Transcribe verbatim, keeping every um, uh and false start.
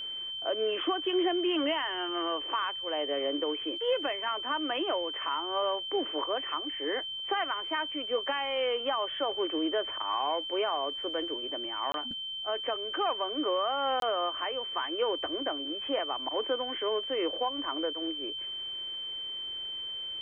呃，你说精神病院发出来的人都信，基本上他没有常不符合常识。再往下去就该要社会主义的草，不要资本主义的苗了。呃，整个文革还有反右等等一切吧，毛泽东时候最荒唐的东西。